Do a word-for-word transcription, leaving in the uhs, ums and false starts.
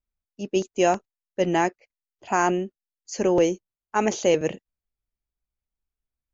i beidio, bynnag, rhan, trwy, am y llyfr.